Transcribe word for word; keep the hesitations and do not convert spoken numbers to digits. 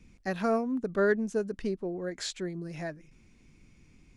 At home, the burdens of the people were extremely heavy.